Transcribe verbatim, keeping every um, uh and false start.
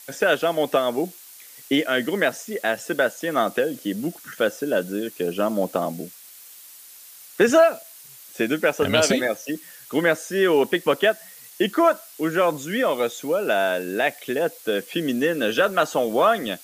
Merci à Jean Montembeault. Et un gros merci à Sébastien Nantel, qui est beaucoup plus facile à dire que Jean Montembeault. C'est ça! Ces deux personnes-là à remercier. Gros merci au Pickpocket. Écoute, aujourd'hui, on reçoit la l'athlète féminine Jade Masson-Wang.